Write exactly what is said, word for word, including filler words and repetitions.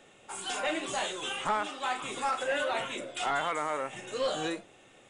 Let me decide. Huh? Like this. Like this. All right, hold on, hold on. Look.